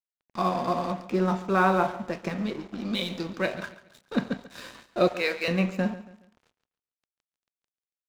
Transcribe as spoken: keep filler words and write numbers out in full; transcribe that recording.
or kila flour that can be made into bread. Okay, okay, next one.